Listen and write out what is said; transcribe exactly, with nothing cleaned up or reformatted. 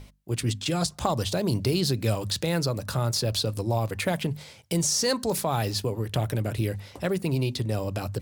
which was just published, I mean days ago, expands on the concepts of the law of attraction and simplifies what we're talking about here, everything you need to know about the